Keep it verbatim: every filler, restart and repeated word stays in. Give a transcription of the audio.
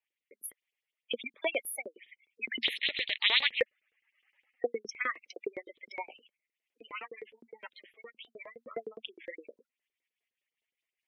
If you play it safe, you could discover that all of your is intact at the end of the day. The hours leading up to four p.m. are lucky for you.